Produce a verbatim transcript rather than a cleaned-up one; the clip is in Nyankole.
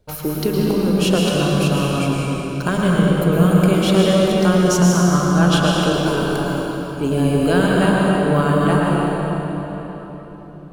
Ebifuuha ebikumi bishatu na mushanju kandi nibikora nk'enshara y'okutambisa amahanga ashatu rya Uganda, Rwanda